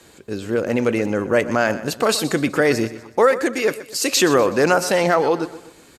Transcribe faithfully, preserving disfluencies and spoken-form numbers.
is real, anybody in their right mind. This person could be crazy, or it could be a six-year-old. They're not saying how old it